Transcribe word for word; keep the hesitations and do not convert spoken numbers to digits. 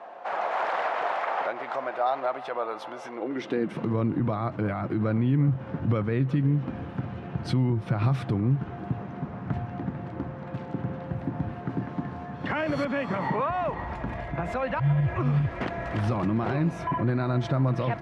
Dank den Kommentaren habe ich aber das ein bisschen umgestellt über, über, ja, übernehmen, überwältigen zu Verhaftung. Keine Bewegung! Wow! Was soll das? So, Nummer eins. Und den anderen stammen wir uns auf.